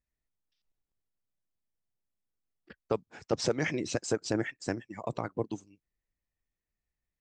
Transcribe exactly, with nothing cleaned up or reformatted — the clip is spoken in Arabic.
طب طب سامحني س- س- سامحني سامحني هقطعك برضو في